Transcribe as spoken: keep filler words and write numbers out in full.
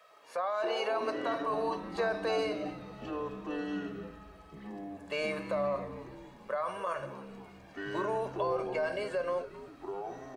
सारी रम तप उच्चते देवता, ब्राह्मण, गुरु और ज्ञानी जनों